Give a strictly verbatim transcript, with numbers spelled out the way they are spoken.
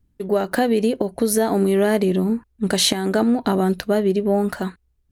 Gwa kabiri okuza omu irwariro nkashangamu abantu babiri bonka.